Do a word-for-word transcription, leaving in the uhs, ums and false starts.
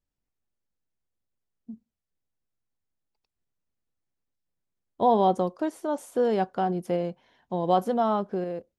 어, 맞아. 크리스마스 약간 이제, 어, 마지막 그